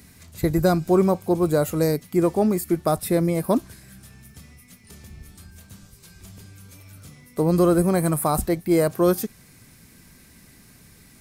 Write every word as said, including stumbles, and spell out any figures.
সেটিতে আমি পরিমাপ করব যে আসলে কীরকম স্পিড পাচ্ছি আমি এখন। তো বন্ধুরা দেখুন এখানে ফার্স্ট একটি অ্যাপ রয়েছে,